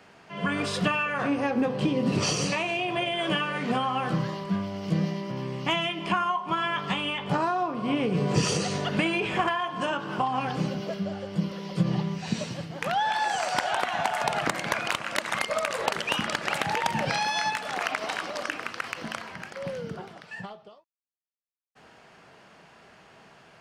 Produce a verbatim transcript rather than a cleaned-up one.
Rooster, we have no kids. Came in our yard and caught my aunt. Oh yeah, behind the barn. Hot dog.